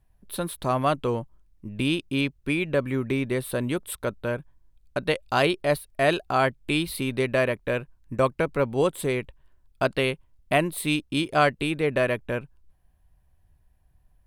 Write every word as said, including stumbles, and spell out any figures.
ਸੰਸਥਾਵਾਂ ਤੋਂ D E P W D ਦੇ ਸੰਯੁਕਤ ਸਕੱਤਰ ਅਤੇ I S L R T C ਦੇ ਡਾਇਰੈਕਟਰ ਡਾਕਟਰ ਪ੍ਰਬੋਧ ਸੇਠ ਅਤੇ N C E R T ਦੇ ਡਾਇਰੈਕਟਰ